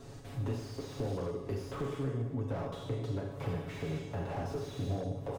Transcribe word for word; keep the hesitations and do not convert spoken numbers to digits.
This swallow is twittering without internet connection and has a swarm of